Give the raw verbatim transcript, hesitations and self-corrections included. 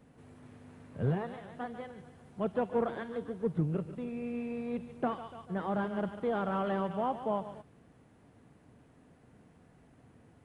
Lah nek pancen maca Quran niku kudu ngerti tok, nek ora ngerti ora oleh apa-apa.